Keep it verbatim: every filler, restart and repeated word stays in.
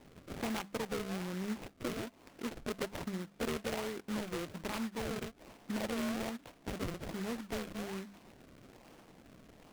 sa na predajnom míste uskutoční prodej nových brambor na rýne, ktoré sú nezbežné